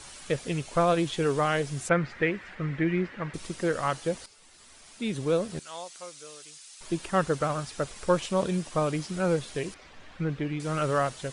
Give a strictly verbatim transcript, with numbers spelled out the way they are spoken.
If inequality should arise in some states from duties on particular objects, these will, in all probability, be counterbalanced by proportional inequalities in other states from the duties on other objects.